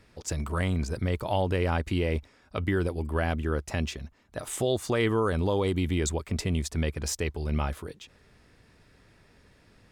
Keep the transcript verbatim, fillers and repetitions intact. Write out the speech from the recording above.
and grains that make All Day I P A a beer that will grab your attention. That full flavor and low A B V is what continues to make it a staple in my fridge.